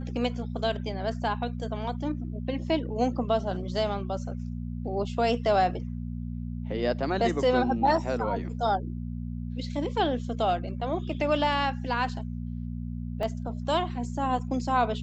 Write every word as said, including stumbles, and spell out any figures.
كمية الخضار دي، انا بس هحط طماطم وفلفل وممكن بصل، مش دايما بصل، وشوية توابل. هي تملي بس ما بتكون بحبهاش حلوة، على ايوه. الفطار، مش خفيفة للفطار، انت ممكن تاكلها في العشاء، بس كفطار حاساها هتكون صعبة